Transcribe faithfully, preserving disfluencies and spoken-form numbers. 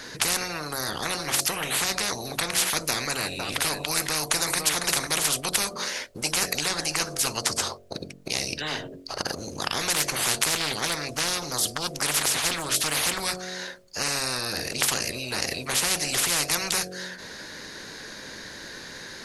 كان انا بنختار الحاجه وما كانش حد عملها، الكاوبوي بقى وكده ما كانش حد كان بيعرف يظبطها. دي جت اللعبه دي جت ظبطتها يعني. مم. عملت محاكاه للعالم ده مظبوط، جرافيكس حلو، ستوري حلوه. آه الف- ال- المشاهد اللي فيها جامده.